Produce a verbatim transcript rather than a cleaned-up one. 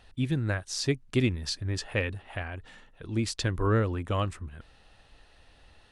Even that sick giddiness in his head had, at least temporarily, gone from him.